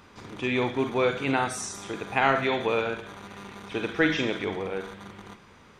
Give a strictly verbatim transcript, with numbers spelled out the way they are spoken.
Do your good work in us through the power of your word, through the preaching of your word.